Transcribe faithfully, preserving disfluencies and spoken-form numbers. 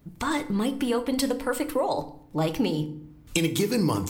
but might be open to the perfect role, like me. In a given month,